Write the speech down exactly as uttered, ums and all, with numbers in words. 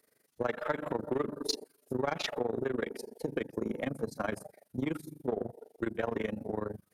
Like hardcore groups, thrashcore lyrics typically emphasize youthful rebellion or